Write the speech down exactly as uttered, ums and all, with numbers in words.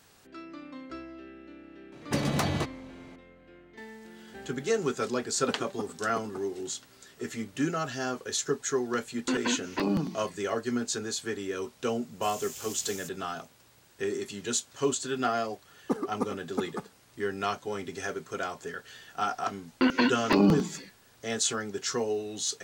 To begin with, I'd like to set a couple of ground rules. If you do not have a scriptural refutation of the arguments in this video, don't bother posting a denial. If you just post a denial, I'm going to delete it. You're not going to have it put out there. Uh, I'm done with answering the trolls